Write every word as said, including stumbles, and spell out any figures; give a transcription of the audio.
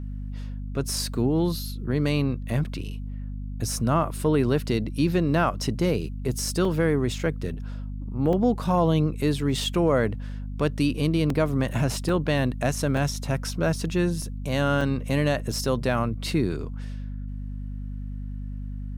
But schools remain empty. It's not fully lifted. Even now, today, it's still very restricted. Mobile calling is restored, but the Indian government has still banned S M S text messages, and internet is still down too.